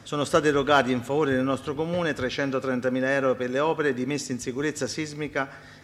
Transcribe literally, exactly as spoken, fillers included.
Sono stati erogati in favore del nostro Comune trecentotrentamila euro per le opere di messa in sicurezza sismica